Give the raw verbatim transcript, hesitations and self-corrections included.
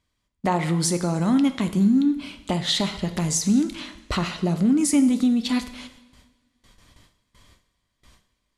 در روزگاران قدیم در شهر قزوین پهلوانی زندگی می‌کرد